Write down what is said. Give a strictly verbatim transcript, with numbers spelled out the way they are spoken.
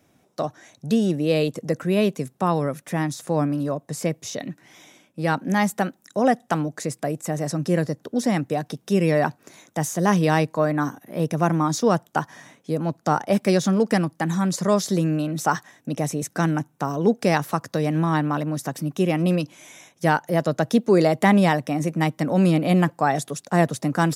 Deviate the creative power of transforming your perception. Ja näistä olettamuksista itse asiassa on kirjoitettu useampiakin kirjoja tässä lähiaikoina, eikä varmaan suotta. Ja, mutta ehkä jos on lukenut tämän Hans Roslinginsa, mikä siis kannattaa lukea, Faktojen maailma oli muistaakseni kirjan nimi, ja, ja tota, kipuilee tämän jälkeen sitten näiden omien ennakkoajatusten kanssa,